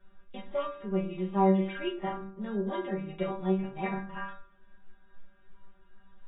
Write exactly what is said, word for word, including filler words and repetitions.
If that's the way you desire to treat them, no wonder you don't like America.